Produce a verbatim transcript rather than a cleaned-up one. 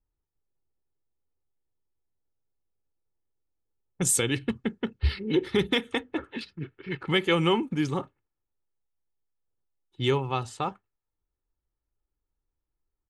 Sério? Como é que é o nome? Diz lá. Kiyovasa?